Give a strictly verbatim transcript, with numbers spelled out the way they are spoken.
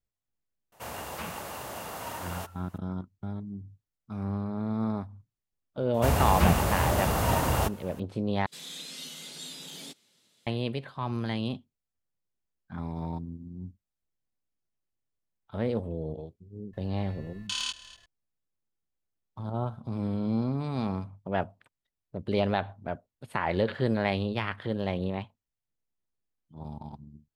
อ่าอ๋อเออไว้ต่อแบบสายแบบแบบอินจิเนียร์อะไรอย่างงี้บิทคอมอะไรอย่างงี้อ๋อเฮ้ยโอ้โหเป็นไงโอ้โหเอออืมแบบแบบเรียนแบบแบบสายลึกขึ้นอะไรอย่างงี้ยากขึ้นอะไรอย่างงี้ไหมอ๋อ